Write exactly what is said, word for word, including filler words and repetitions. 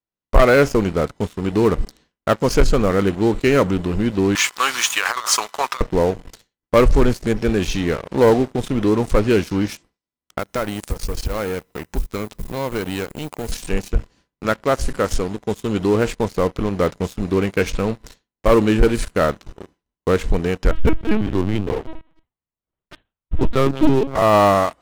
Para essa unidade consumidora, a concessionária alegou que em abril de dois mil e dois não existia relação contratual para o fornecimento de energia. Logo, o consumidor não fazia jus à tarifa social à época e, portanto, não haveria inconsistência na classificação do consumidor responsável pela unidade consumidora em questão para o mês verificado, correspondente a setembro de dois mil e nove. Portanto, a,